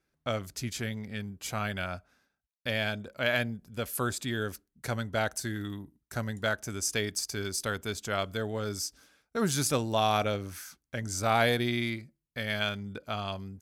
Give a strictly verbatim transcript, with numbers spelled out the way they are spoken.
of teaching in China and and the first year of coming back to coming back to the States to start this job, there was there was just a lot of anxiety and um,